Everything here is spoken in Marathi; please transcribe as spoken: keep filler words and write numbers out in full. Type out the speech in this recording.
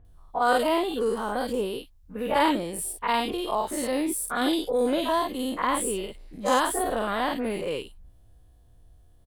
ऑर्गॅनिक दुधामध्ये विटॅमिन्स, अँटीऑक्सिडंट्स आणि ओमेगा तीन ॲसिड जास्त प्रमाणात मिळते.